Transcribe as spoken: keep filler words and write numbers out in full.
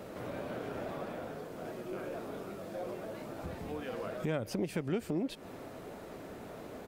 Ja, ziemlich verblüffend.